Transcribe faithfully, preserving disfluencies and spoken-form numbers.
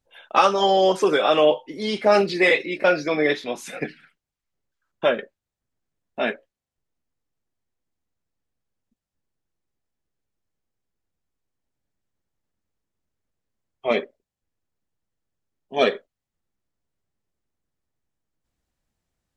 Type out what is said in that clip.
あのーそうですね。あの、いい感じで、いい感じでお願いします。はい。はい。はい。はい。